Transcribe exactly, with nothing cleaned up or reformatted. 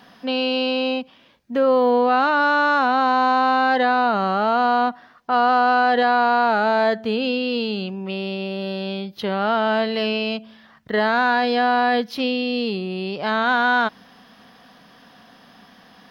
ने द्वारा आरती में चले राया छी आ